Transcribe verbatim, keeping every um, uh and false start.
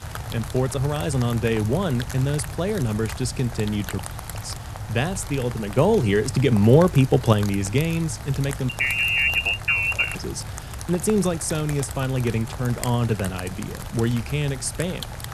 and Forza Horizon on day one, and those player numbers just continued to rise. That's the ultimate goal here, is to get more people playing these games and to make them and it seems like Sony is finally getting turned on to that idea, where you can expand.